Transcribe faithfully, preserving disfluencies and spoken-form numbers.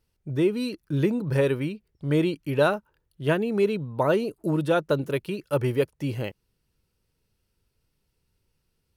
देवी लिंग भैरवी मेरी इड़ा यानी मेरी बाईं ऊर्जा तंत्र की अभिव्यक्ति हैं।